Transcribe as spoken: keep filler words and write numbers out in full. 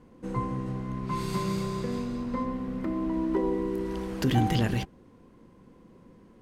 Durante la respiración